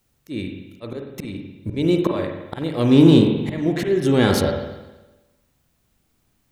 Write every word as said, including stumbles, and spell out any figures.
हत्ती, अगत्ती, मिनिकॉय आनी अमिनी हे मुखेल जुंवे आसात.